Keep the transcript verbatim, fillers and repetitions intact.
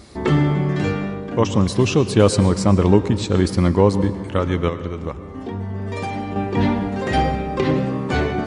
Poštovani slušalci, ja sam Aleksandar Lukić, a vi ste na Gozbi, Radio Beograda dva.